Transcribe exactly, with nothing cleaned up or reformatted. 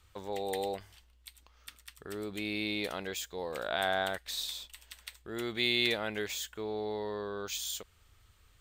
Ruby underscore axe, Ruby underscore